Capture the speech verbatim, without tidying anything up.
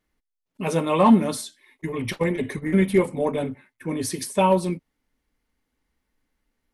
As an alumnus, you will join a community of more than twenty-six thousand